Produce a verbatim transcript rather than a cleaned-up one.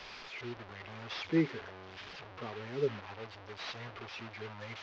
through the radio speaker. Probably other models of this same procedure may